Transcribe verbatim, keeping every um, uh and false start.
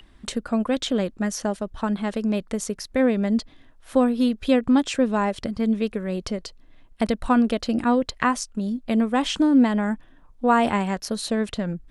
to congratulate myself upon having made this experiment, for he appeared much revived and invigorated, and upon getting out asked me, in a rational manner, why I had so served him,